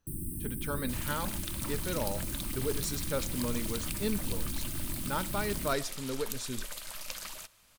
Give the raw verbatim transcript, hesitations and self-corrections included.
to determine how, if at all, the witness's testimony was influenced, not by advice from the witness's